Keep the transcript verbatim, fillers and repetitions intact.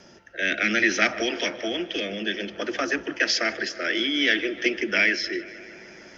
é, analisar ponto a ponto onde a gente pode fazer, porque a safra está aí e a gente tem que dar esse,